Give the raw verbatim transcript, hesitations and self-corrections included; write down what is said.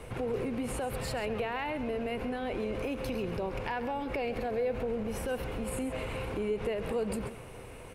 pour Ubisoft Shanghai, mais maintenant il écrit. Donc avant, quand il travaillait pour Ubisoft ici, il était producteur.